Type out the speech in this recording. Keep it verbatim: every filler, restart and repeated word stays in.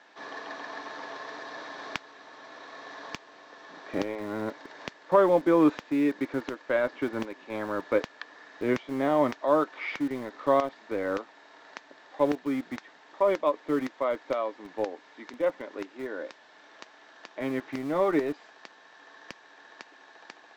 Okay, uh, probably won't be able to see it because they're faster than the camera, but there's now an arc shooting across there, probably be probably about thirty-five thousand volts. You can definitely hear it. And if you notice,